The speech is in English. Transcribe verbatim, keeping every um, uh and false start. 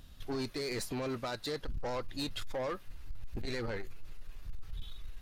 with a small budget bought it for delivery.